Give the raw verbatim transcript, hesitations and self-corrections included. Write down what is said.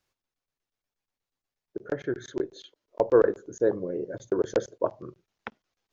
The pressure switch operates the same way as the recessed button.